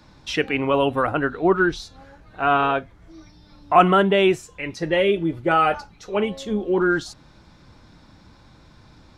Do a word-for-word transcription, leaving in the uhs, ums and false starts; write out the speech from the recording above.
shipping well over one hundred orders uh, on Mondays, and today we've got twenty-two orders